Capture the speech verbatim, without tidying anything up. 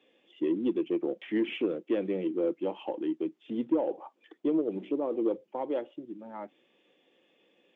协议的这种趋势奠定一个比较好的一个基调吧。因为我们知道这个巴布亚新几内亚